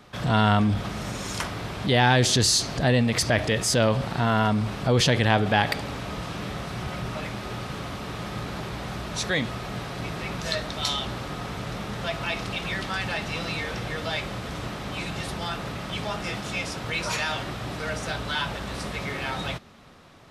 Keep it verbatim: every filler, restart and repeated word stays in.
Um, yeah, I was just, I didn't expect it. So um, I wish I could have it back. Scream. Do you think that, um, like, I, in your mind, ideally, you're, you're like, you just want, you want the chance to race it out for the rest of that lap and just figure it out, like,